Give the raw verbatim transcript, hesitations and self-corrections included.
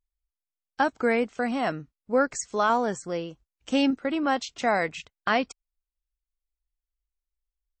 upgrade for him. Works flawlessly. Came pretty much charged. I